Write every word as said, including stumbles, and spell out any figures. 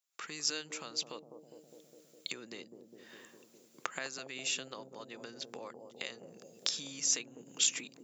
Prison Transport Unit, Preservation of Monuments Board and Kee Seng Street.